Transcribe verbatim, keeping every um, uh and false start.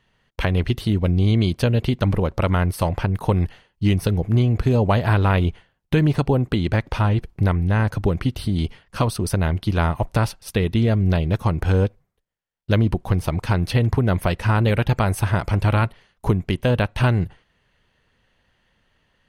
ภายในพิธีวันนี้มีเจ้าหน้าที่ตำรวจประมาณ สองพัน คนยืนสงบนิ่งเพื่อไว้อาลัยโดยมีขบวนปี่แบ็กไพป์นำหน้าขบวนพิธีเข้าสู่สนามกีฬาออปตัสสเตเดียมในนครเพิร์ธและมีบุคคลสำคัญเช่นผู้นำฝ่ายค้านในรัฐบาลสหพันธรัฐคุณปีเตอร์ดัตตัน